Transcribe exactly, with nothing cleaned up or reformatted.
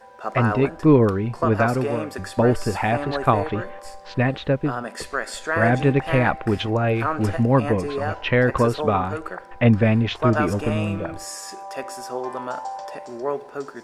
and Dick Goury, without a word, bolted half his coffee, snatched up his book, grabbed at a cap which lay with more books on a chair close by, and vanished through the open window. Texas Hold'em, World Poker